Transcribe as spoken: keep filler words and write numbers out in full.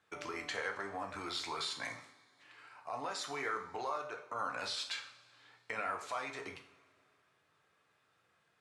To everyone who is listening, unless we are blood earnest in our fight against